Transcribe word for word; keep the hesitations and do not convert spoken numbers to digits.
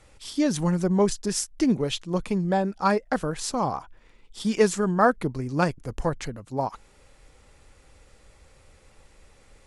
He is one of the most distinguished-looking men I ever saw. He is remarkably like the portrait of Locke.